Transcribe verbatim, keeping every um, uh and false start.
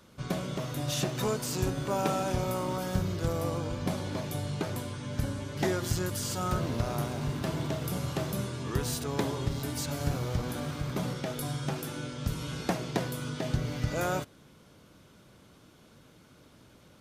She puts it by her window, gives it sunlight, restores its health.